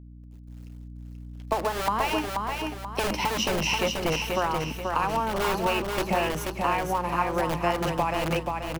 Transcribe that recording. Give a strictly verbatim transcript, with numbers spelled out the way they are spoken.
But when my, when my intention shifted from, I want to lose weight because, because I want to have a revenge body and make body